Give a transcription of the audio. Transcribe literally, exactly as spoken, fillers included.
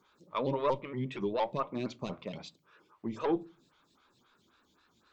I want to welcome you to the Walpock Nats podcast. We hope